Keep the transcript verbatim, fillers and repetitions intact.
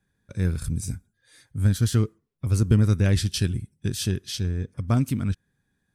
ערך מזה. ואני חושב ש... אבל זה באמת הדעה האישית שלי, ש... שהבנקים,